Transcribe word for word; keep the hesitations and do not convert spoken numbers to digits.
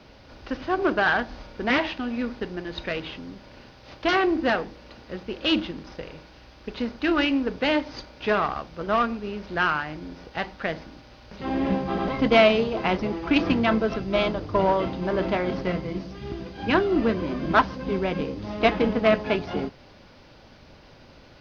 To some of us, the National Youth Administration stands out as the agency which is doing the best job along these lines at present. Today, as increasing numbers of men are called to military service, young women must be ready to step into their places